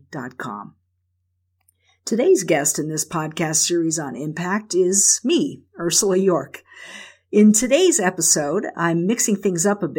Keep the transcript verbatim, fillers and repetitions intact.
dot com. Today's guest in this podcast series on impact is me, Ursula York. In today's episode, I'm mixing things up a bit